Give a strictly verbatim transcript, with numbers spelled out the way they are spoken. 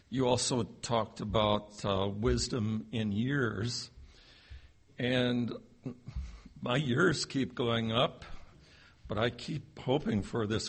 You also talked about uh, wisdom in years, and my years keep going up, but I keep hoping for this